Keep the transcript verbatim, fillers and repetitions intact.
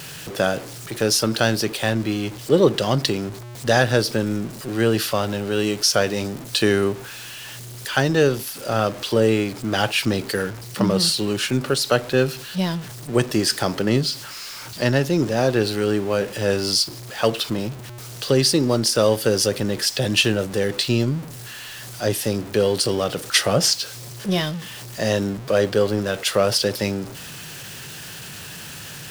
with that, because sometimes it can be a little daunting. That has been really fun and really exciting to kind of uh, play matchmaker from mm-hmm. a solution perspective yeah. with these companies. And I think that is really what has helped me. Placing oneself as like an extension of their team, I think builds a lot of trust. Yeah. And by building that trust, I think